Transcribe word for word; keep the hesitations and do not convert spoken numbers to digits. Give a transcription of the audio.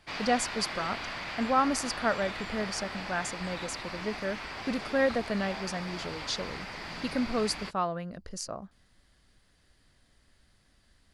The desk was brought, and while Missus Cartwright prepared a second glass of negus for the vicar, who declared that the night was unusually chilly, he composed the following epistle.